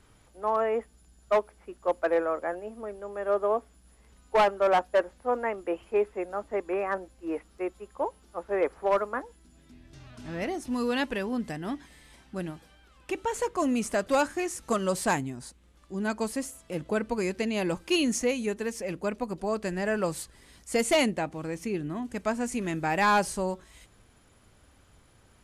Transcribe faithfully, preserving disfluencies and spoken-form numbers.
no es tóxico para el organismo, y número dos, cuando la persona envejece no se ve antiestético, no se deforman. A ver, es muy buena pregunta, ¿no? Bueno, ¿qué pasa con mis tatuajes con los años? Una cosa es el cuerpo que yo tenía a los quince y otra es el cuerpo que puedo tener a los sesenta, por decir, ¿no? ¿Qué pasa si me embarazo?